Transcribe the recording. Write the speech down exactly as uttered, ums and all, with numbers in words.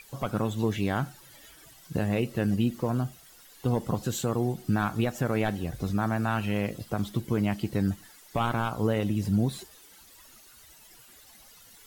opak rozložia hej, ten výkon toho procesoru na viacero jadier. To znamená, že tam vstupuje nejaký ten paralelizmus.